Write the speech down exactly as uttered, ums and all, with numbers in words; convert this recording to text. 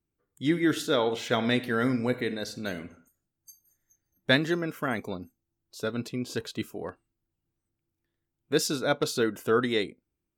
You yourselves shall make your own wickedness known. Benjamin Franklin, seventeen sixty-four. This is episode thirty-eight.